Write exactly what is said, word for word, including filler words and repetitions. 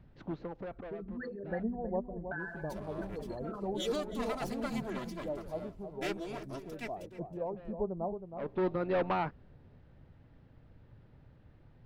discussão foi aprovada por... 이것도 하나 생각해볼 여지가 있다. 내 몸을 어떻게... Autor Daniel Marques.